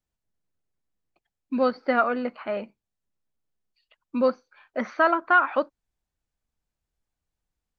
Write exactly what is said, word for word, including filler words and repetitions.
بص هقولك حاجة. بص، السلطة حط